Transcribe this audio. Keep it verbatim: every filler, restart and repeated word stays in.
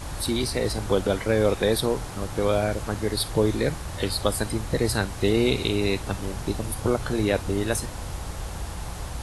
sí, se desenvuelve alrededor de eso. No te voy a dar mayor spoiler. Es bastante interesante, eh, también digamos por la calidad de las